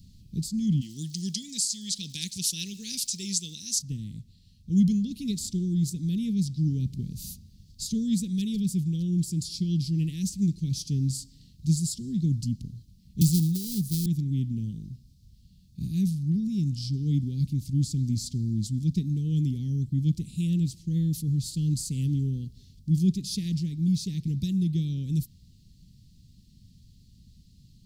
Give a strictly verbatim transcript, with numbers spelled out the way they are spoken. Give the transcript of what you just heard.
It's new to you. We're, we're doing this series called Back to the Flannel Graph. Today's the last day. And we've been looking at stories that many of us grew up with, stories that many of us have known since children, and asking the questions, does the story go deeper? Is there more there than we had known? I've really enjoyed walking through some of these stories. We've looked at Noah and the Ark. We've looked at Hannah's prayer for her son Samuel. We've looked at Shadrach, Meshach, and Abednego, and the